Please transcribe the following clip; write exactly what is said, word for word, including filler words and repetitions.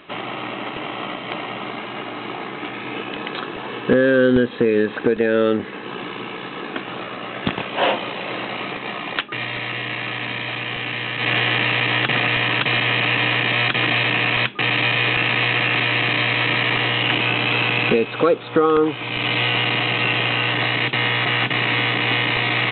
And let's see, let's go down. It's quite strong.